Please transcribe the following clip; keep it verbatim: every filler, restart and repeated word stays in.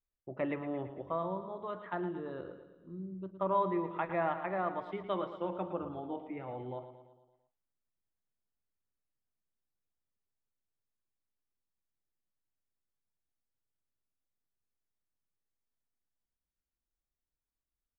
وكلموه وخلاص، والموضوع اتحل بالتراضي، وحاجة حاجة بسيطة، بس هو كبر الموضوع فيها والله.